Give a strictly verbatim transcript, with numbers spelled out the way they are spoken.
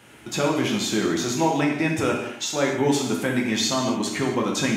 The television series is not linked into Slade Wilson defending his son that was killed by the team.